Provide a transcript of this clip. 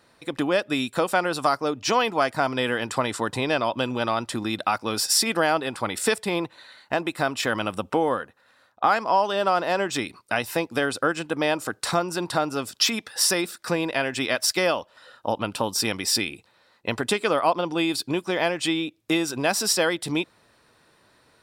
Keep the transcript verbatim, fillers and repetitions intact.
Jacob DeWitt, the co-founders of Oklo, joined Y Combinator in twenty fourteen, and Altman went on to lead Oklo's seed round in twenty fifteen and become chairman of the board. I'm all in on energy. I think there's urgent demand for tons and tons of cheap, safe, clean energy at scale, Altman told C N B C. In particular, Altman believes nuclear energy is necessary to meet